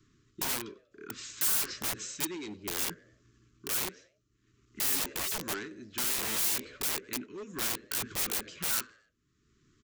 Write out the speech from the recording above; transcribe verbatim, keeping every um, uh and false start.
you know, fat that's sitting in here, right? And over it, a giant egg, right? And over it, I put a cap.